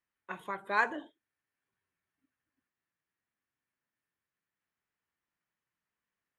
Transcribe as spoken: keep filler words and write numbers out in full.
A facada?